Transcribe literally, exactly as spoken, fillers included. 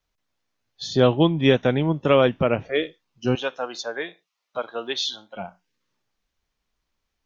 Si algun dia tenim un treball per a fer, jo ja t'avisaré perquè el deixis entrar.